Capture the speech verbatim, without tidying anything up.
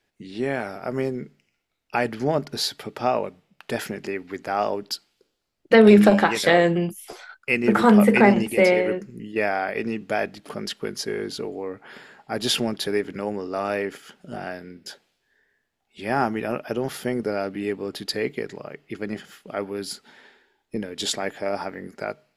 Yeah, I mean, I'd want a superpower definitely without The any, you know, repercussions, any the reper any negative, consequences. yeah, any bad consequences, or I just want to live a normal life. And yeah, I mean, I, I don't think that I'll be able to take it. Like, even if I was, you know, just like her having that.